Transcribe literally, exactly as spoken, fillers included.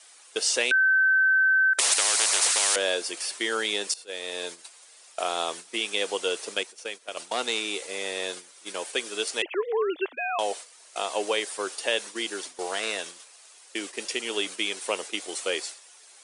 the same started as far as experience and um, being able to, to make the same kind of money and, you know, things of this nature? Or is it now uh, a way for Ted Reader's brand to continually be in front of people's face?